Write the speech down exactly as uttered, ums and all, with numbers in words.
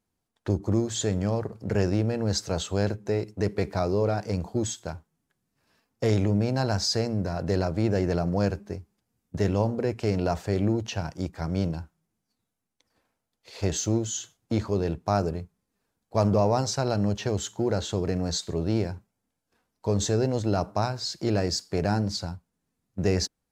Tu cruz, Señor, redime nuestra suerte de pecadora e injusta, e ilumina la senda de la vida y de la muerte, del hombre que en la fe lucha y camina. Jesús, Hijo del Padre, cuando avanza la noche oscura sobre nuestro día, concédenos la paz y la esperanza de